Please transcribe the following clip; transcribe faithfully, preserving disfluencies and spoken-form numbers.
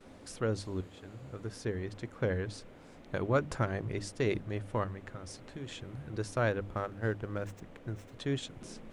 sixth resolution of the series declares at what time a state may form a constitution and decide upon her domestic institutions.